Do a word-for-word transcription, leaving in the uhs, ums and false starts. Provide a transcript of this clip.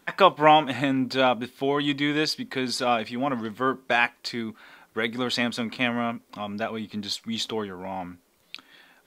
back up ROM, and uh, before you do this, because uh, if you want to revert back to regular Samsung camera, um, that way you can just restore your ROM.